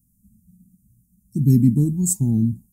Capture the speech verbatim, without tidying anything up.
The baby bird was home,